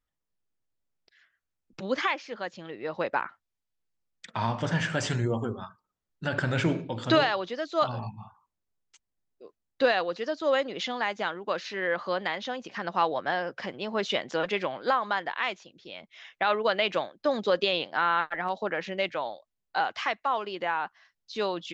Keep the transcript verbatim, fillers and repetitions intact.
不太适合情侣约会吧？啊，不太适合情侣约会吧？那可能是我可能对，我觉得做，啊对，我觉得作为女生来讲，如果是和男生一起看的话，我们肯定会选择这种浪漫的爱情片。然后，如果那种动作电影啊，然后或者是那种呃太暴力的呀，就